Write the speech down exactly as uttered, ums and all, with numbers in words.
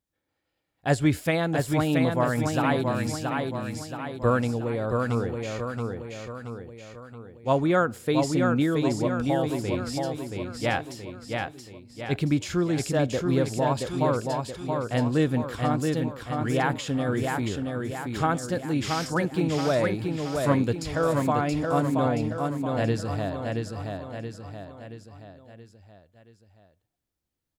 As we fan the As flame we fan of our anxieties, anxiety, burning away our burning courage, courage, courage, courage, while we aren't facing we aren't nearly facing what Paul faced yet, yet, yet, it can be truly it said be that we have lost heart, lost heart and live in constant reactionary fear, constantly shrinking away from the terrifying unknown that is ahead, that is ahead, that is ahead, that is ahead, that is ahead, that is ahead.